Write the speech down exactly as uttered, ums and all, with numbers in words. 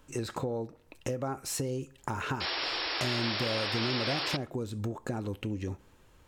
is called Eva Se Aha. And uh, the name of that track was Busca lo Tuyo.